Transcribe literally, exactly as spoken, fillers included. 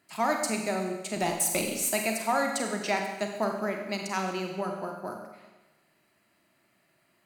It's hard to go to that space. Like, it's hard to reject the corporate mentality of work, work, work.